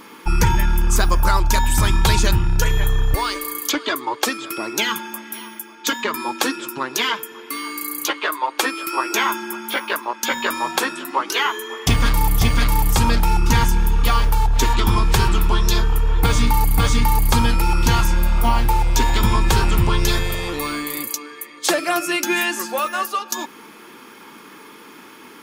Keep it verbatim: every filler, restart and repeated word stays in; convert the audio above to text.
Ça va prendre quatre ou cinq plein jeunes. Ouais. Check à monter du poignard. Check à monter du poignard. Check à monter du poignard. Check à monter, check à monter du poignard. J'ai fait, j'ai fait dix mille piastres. Yeah. Check à monter du poignard. Magie, magie, dix mille piastres. Ouais. Check à monter du poignard. Ouais. Check out ses cuisses. Voir dans son trou.